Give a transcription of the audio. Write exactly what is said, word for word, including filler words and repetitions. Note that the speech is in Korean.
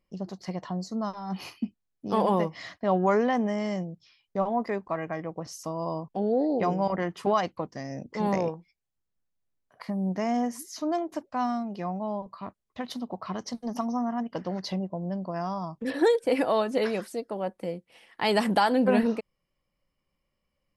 이것도 되게 단순한 이유인데, 어어. 내가 원래는 영어 교육과를 가려고 했어. 오, 영어를 좋아했거든. 근데, 어, 근데 수능 특강 영어 가- 펼쳐놓고 가르치는 상상을 하니까 너무 재미가 없는 거야. 재, 어, 재미없을 것 같아. 아니, 나, 나는 그래, 그런